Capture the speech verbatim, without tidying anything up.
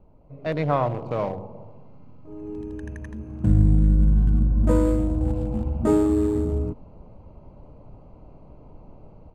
any harm at all.